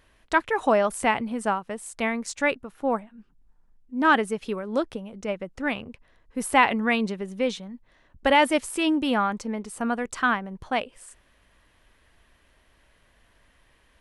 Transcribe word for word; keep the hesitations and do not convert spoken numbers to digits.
Doctor Hoyle sat in his office, staring straight before him. Not as if he were looking at David Thring, who sat in range of his vision, but as if seeing beyond him into some other time and place.